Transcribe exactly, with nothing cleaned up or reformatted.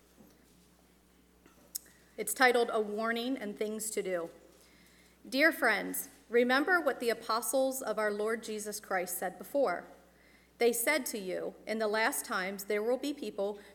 It's titled A Warning and Things to Do. Dear friends, remember what the apostles of our Lord Jesus Christ said before. They said to you, in the last times there will be people